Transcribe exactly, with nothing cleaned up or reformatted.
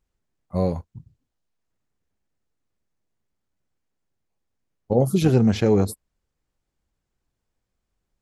اه. هو مفيش غير مشاوي يا اسطى.